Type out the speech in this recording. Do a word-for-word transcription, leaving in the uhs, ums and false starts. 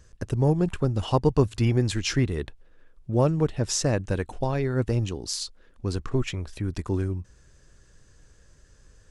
At the moment when the hubbub of demons retreated, one would have said that a choir of angels was approaching through the gloom.